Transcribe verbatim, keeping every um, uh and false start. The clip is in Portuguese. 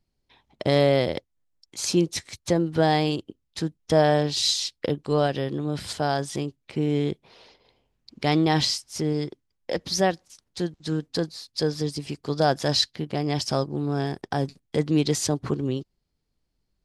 Ah, sinto que também tu estás agora numa fase em que ganhaste, apesar de tudo, todo- todas as dificuldades, acho que ganhaste alguma ad- admiração por mim,